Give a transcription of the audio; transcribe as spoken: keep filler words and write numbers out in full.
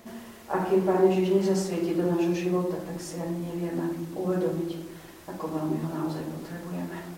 A kým Pán Ježiš nezasvieti do nášho života, tak si ani nevieme uvedomiť, ako veľmi ho naozaj potrebujeme.